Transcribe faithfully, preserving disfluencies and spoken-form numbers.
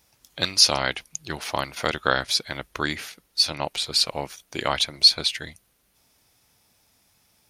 Inside, you'll find photographs and a brief synopsis of the item's history.